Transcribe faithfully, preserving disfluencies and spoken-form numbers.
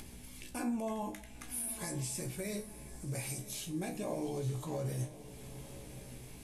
اما فلسفه و حکمت آغاز کاره